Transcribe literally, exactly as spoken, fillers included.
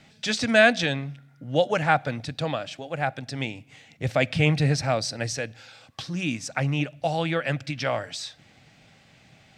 Just imagine what would happen to Tomasz, what would happen to me if I came to his house and I said, please, I need all your empty jars.